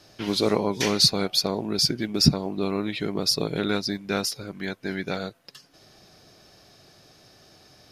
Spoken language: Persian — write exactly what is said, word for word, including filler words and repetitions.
گزار آگاه صاحب سهام رسیدیم به سهامدارانی که به مسائل از این دست اهمیت نمیدهند.